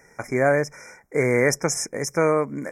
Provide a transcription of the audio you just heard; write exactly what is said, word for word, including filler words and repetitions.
capacidades. Eh, estos, esto,